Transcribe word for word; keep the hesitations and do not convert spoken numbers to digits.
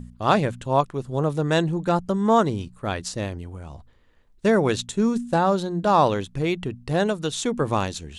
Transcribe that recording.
"I have talked with one of the men who got the money," cried Samuel. "There was two thousand dollars paid to ten of the supervisors.